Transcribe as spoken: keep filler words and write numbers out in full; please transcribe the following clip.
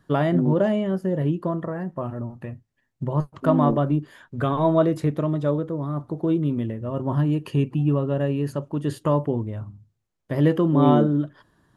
पलायन हो रहा है, यहाँ से रह ही कौन रहा है पहाड़ों पे। बहुत कम हम्म, आबादी। गांव वाले क्षेत्रों में जाओगे तो वहाँ आपको कोई नहीं मिलेगा, और वहाँ ये खेती वगैरह ये सब कुछ स्टॉप हो गया। पहले तो हम्म, माल